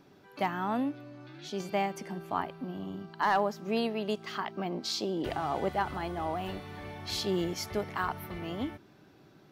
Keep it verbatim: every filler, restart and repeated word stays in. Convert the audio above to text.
down, she's there to comfort me. I was really, really touched when she, uh, without my knowing, she stood up for me.